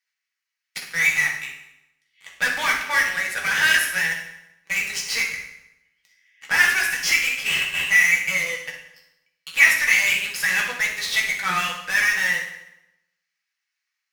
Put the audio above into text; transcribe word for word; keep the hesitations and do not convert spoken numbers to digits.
Very happy. But more importantly, so my husband made this chicken. My husband's the chicken king, okay? And yesterday he was saying, I'm gonna make this chicken called better than